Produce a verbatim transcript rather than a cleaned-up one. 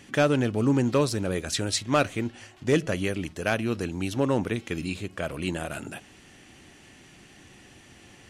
publicado en el volumen dos de Navegaciones sin margen del taller literario del mismo nombre que dirige Carolina Aranda.